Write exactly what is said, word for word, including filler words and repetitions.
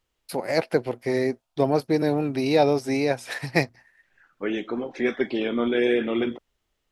Suerte, porque nomás viene un día, dos días. Oye, ¿cómo? Fíjate que yo no le, no le entiendo.